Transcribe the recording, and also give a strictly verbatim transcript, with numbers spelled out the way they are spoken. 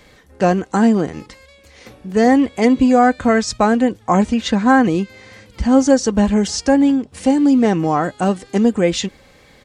Gun Island. Then N P R correspondent Aarti Shahani tells us about her stunning family memoir of immigration.